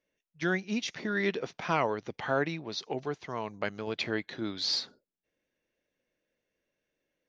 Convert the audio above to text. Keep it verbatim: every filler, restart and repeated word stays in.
During each period of power, the party was overthrown by military coups.